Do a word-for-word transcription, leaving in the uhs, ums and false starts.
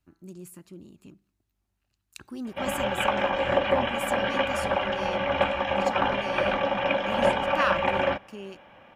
negli Stati Uniti. Quindi queste mi sembra complessivamente sono le, diciamo, le, i risultati che